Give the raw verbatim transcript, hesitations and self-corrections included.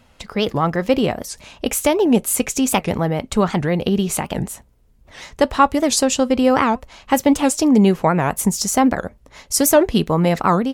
to create longer videos, extending its sixty second limit to one hundred eighty seconds. The popular social video app has been testing the new format since December, so some people may have already